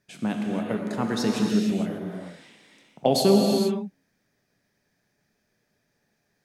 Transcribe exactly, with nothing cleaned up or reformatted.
Matt Dwyer, or Conversations with Dwyer. Also,